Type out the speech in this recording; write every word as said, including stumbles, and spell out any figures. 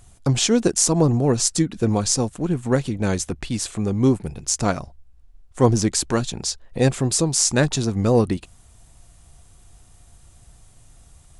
I'm sure that someone more astute than myself would have recognized the piece from the movement and style, from his expressions, and from some snatches of melody